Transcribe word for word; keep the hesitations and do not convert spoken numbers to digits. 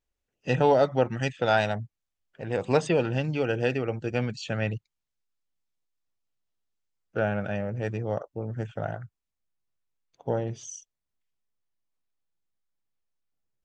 ايه هو اكبر محيط في العالم؟ الاطلسي ولا الهندي ولا الهادي ولا المتجمد الشمالي؟ فعلا ايوه، الهادي هو اكبر محيط في العالم. كويس.